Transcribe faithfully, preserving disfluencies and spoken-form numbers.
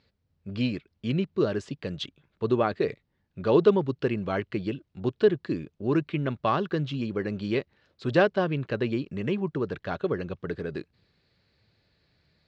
கீர் இனிப்பு அரிசி கஞ்சி பொதுவாக கௌதம புத்தரின் வாழ்க்கையில் புத்தருக்கு ஒரு கிண்ணம் பால் கஞ்சியை வழங்கிய சுஜாதாவின் கதையை நினைவூட்டுவதற்காக வழங்கப்படுகிறது.